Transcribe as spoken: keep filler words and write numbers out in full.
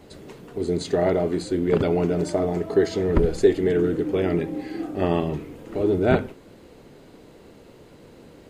was in stride. Obviously, we had that one down the sideline to Christian where the safety made a really good play on it. Um, other than that,